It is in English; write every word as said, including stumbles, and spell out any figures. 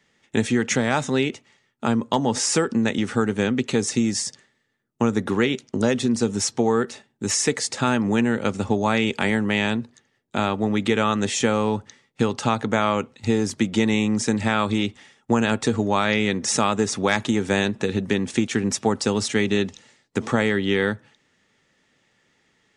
And if you're a triathlete, I'm almost certain that you've heard of him because he's one of the great legends of the sport, the six-time winner of the Hawaii Ironman. Uh, when we get on the show, he'll talk about his beginnings and how he went out to Hawaii and saw this wacky event that had been featured in Sports Illustrated the prior year.